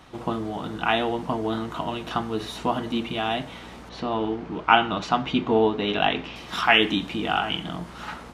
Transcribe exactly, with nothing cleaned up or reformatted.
one point one, I O one point one can only come with four hundred D P I. So I don't know, some people they like higher D P I, you know.